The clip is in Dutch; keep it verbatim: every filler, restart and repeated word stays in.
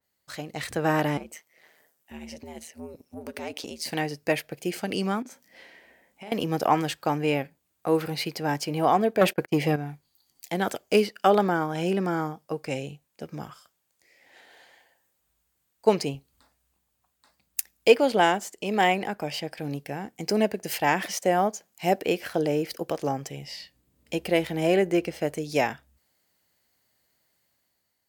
geen echte waarheid. Uh, is het net, hoe, hoe bekijk je iets vanuit het perspectief van iemand? Hè, en iemand anders kan weer over een situatie een heel ander perspectief hebben. En dat is allemaal helemaal oké. Okay. Dat mag. Komt-ie. Ik was laatst in mijn Akasha Chronica en toen heb ik de vraag gesteld, heb ik geleefd op Atlantis? Ik kreeg een hele dikke vette ja.